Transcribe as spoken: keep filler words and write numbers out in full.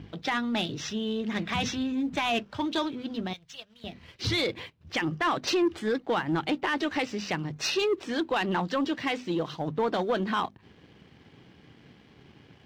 张美馨，很开心在空中与你们见面。是。讲到亲子馆哦，哎，大家就开始想了，亲子馆脑中就开始有好多的问号。